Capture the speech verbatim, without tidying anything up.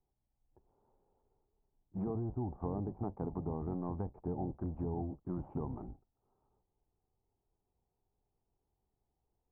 Juryns ordförande knackade på dörren och väckte onkel Joe ur slummen.